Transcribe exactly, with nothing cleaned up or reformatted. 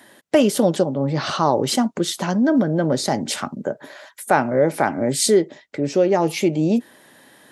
背诵这种东西好像不是他那么那么擅长的，反而反而是比如说要去理